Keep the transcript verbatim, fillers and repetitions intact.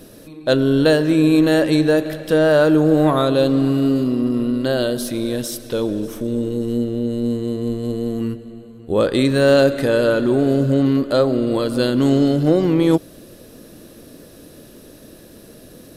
الذين إذا اكتالوا على الناس يستوفون وإذا كالوهم أو وزنوهم يخسرون